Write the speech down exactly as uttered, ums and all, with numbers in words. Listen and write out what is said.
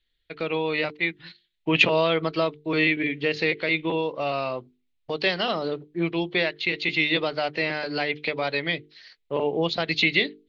करो या फिर कुछ और, मतलब कोई भी जैसे कई गो आ, होते हैं ना यूट्यूब पे अच्छी अच्छी चीजें बताते हैं लाइफ के बारे में, तो वो सारी चीजें